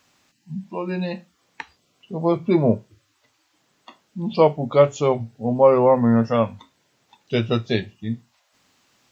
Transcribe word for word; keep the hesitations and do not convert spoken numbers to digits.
Florinei, a fost primul. Nu s-a apucat să omoare oameni așa, cetățeni, știi?